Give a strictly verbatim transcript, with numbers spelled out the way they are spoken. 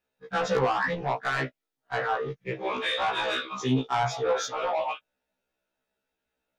加上話興樂街係喺屯門嚟啦，唔知巴士路線。